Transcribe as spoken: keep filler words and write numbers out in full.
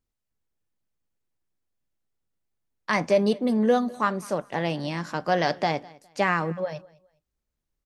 อาจจะนิดนึงเรื่องความสดอะไรอย่างเงี้ยค่ะก็แล้วแต่เจ้าด้วย